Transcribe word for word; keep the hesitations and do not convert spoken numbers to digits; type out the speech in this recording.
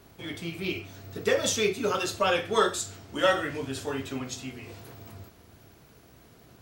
your T V. To demonstrate to you how this product works, we are going to remove this forty-two inch T V.